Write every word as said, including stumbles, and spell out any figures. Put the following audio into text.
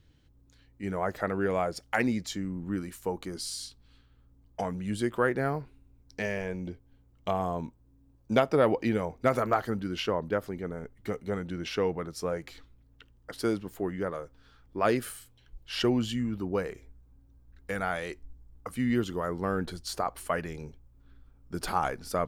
you know, I kind of realized I need to really focus on music right now. And um, not that I, you know, not that I'm not going to do the show. I'm definitely going to going to do the show. But it's like, I've said this before, you got to, life shows you the way. And I, a few years ago, I learned to stop fighting the tide, stop